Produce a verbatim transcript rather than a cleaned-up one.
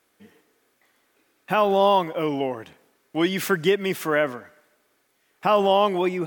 How long, O Lord, will you forget me forever? How long will you